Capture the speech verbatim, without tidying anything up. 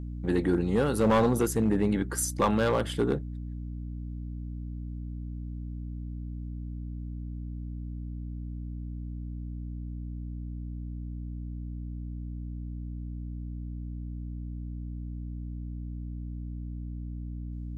gibi de görünüyor. Zamanımız da senin dediğin gibi kısıtlanmaya başladı.